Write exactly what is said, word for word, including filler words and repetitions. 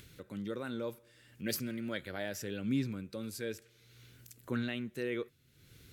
Pero con Jordan Love no es sinónimo de que vaya a ser lo mismo. Entonces, con la, inter-